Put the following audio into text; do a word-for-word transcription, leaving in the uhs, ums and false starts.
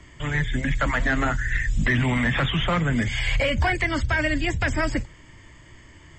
En esta mañana de lunes, a sus órdenes. Eh, cuéntenos, padre, el día pasado se